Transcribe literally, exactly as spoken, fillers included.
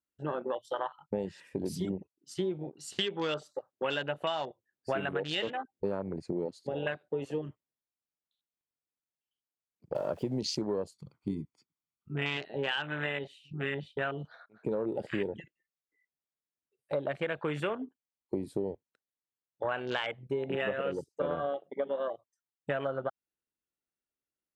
نقعد بقى بصراحة. ماشي في سي الاتنين. سيبو سيبو يا اسطى والّا دافاو والّا نسيبه يا اسطى، مانييلا إيه يا عم نسيبه يا اسطى؟ والّا كويزون؟ أكيد مش سيبو يا اسطى أكيد. ما يا عم ماشي، ماشي يالّا. ممكن أقول الأخيرة. الأخيرة كويزون؟ كويزون. ولّع الدنيا إجابة يا غلط اسطى، طبعًا. إجابة غلط. يالّا اللي بع